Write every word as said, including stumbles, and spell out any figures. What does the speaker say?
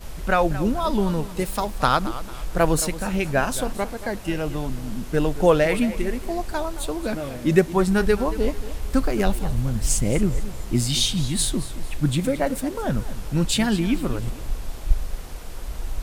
para algum aluno ter faltado, para você carregar a sua própria carteira do, do, pelo colégio inteiro e colocar lá no seu lugar. E depois ainda devolver. Então, aí ela falava, mano, sério? Existe isso? Tipo, de verdade. Eu falei, mano, não tinha livro.